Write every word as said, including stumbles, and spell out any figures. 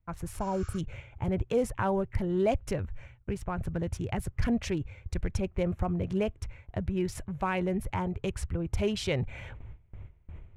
our society, and it is our collective responsibility as a country to protect them from neglect, abuse, violence, and exploitation.